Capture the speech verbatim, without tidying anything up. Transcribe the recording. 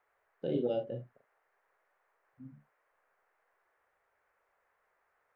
सही बात है।